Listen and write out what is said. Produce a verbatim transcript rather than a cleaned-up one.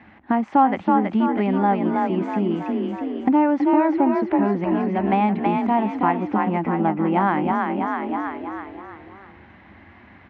I saw that he was deeply in love with Cece, and I was far from supposing he was a man to be satisfied with looking at her lovely eyes.